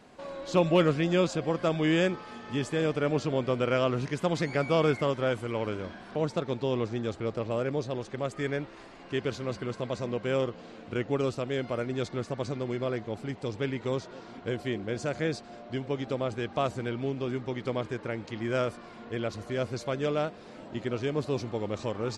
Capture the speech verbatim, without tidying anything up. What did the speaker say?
Son buenos niños, se portan muy bien y este año traemos un montón de regalos. Así que estamos encantados de estar otra vez en Logroño. Vamos a estar con todos los niños, pero trasladaremos a los que más tienen, que hay personas que lo están pasando peor. Recuerdos también para niños que lo están pasando muy mal en conflictos bélicos. En fin, mensajes de un poquito más de paz en el mundo, de un poquito más de tranquilidad en la sociedad española y que nos llevemos todos un poco mejor, ¿no?